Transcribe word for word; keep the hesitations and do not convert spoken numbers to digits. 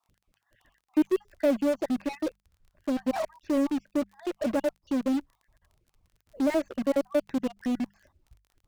Busy schedules and care for their own children could make adult children less available to their parents.